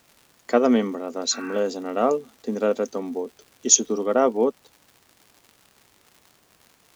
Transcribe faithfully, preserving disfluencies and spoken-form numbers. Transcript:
Cada membre de l'Assemblea General tindrà dret a un vot i s'atorgarà vot